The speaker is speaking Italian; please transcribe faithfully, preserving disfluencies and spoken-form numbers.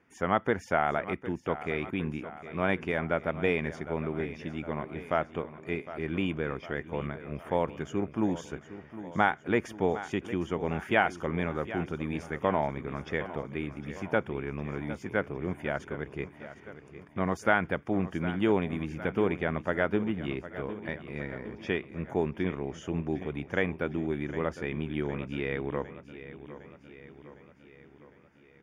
ma per Sala è tutto ok, quindi non è che è andata bene, secondo quelli ci dicono, il fatto è, è libero, cioè con un forte surplus, ma l'Expo si è chiuso con un fiasco, almeno dal punto di vista economico, non certo dei visitatori, il numero di visitatori, un fiasco perché nonostante appunto i milioni di visitatori che hanno pagato il biglietto, eh, eh, c'è un conto in rosso, un buco di trentadue virgola sei milioni di euro.